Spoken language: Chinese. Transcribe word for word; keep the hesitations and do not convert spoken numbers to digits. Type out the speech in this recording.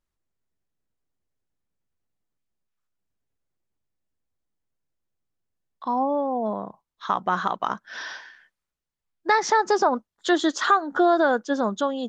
哦，好吧，好吧。那像这种就是唱歌的这种综艺